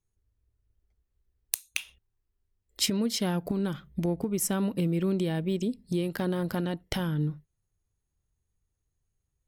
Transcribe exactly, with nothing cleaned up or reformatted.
Kimu kyakuna bw'okubisaamu emirundi abiri yenkanankana ttaano.